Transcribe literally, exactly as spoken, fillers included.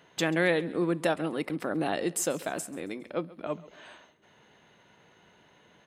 gender, and would definitely confirm that. It's so fascinating. A, a